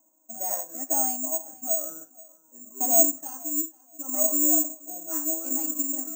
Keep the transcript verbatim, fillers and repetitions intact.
that you're going. Hit it. Am I doing? Am I doing?